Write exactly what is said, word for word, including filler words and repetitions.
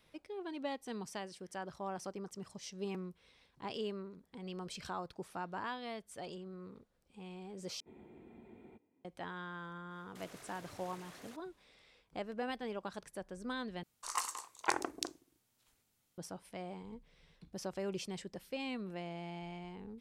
ואני בעצם עושה איזשהו צעד אחורה לעשות עם עצמי חושבים, האם אני ממשיכה עוד תקופה בארץ, האם אה, זה ש... את ה... ואת הצעד אחורה מהחברה, אה, ובאמת אני לוקחת קצת הזמן, ובסוף אה, בסוף היו לי שני שותפים, ו...